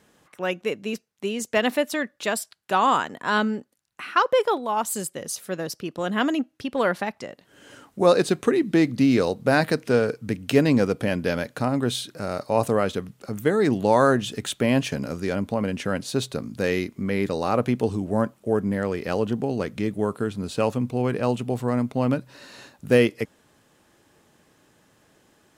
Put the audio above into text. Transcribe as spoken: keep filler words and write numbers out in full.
Like th- these these benefits are just gone. Um, how big a loss is this for those people, and how many people are affected? Well, it's a pretty big deal. Back at the beginning of the pandemic, Congress uh, authorized a, a very large expansion of the unemployment insurance system. They made a lot of people who weren't ordinarily eligible, like gig workers and the self-employed, eligible for unemployment. They